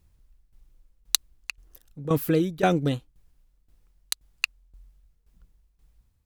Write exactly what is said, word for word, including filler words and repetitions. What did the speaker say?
Gbɔ̃ flɛ̀ yi jâŋ gbɛ̀.